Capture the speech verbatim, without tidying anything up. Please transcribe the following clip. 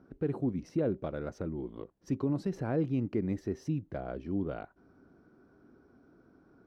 perjudicial para la salud. Si conoces a alguien que necesita ayuda,